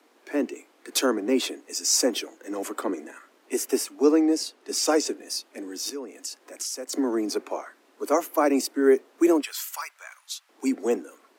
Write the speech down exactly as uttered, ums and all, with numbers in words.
Pending. Determination is essential in overcoming them. It's this willingness, decisiveness, and resilience that sets Marines apart. With our fighting spirit, we don't just fight battles, we win them.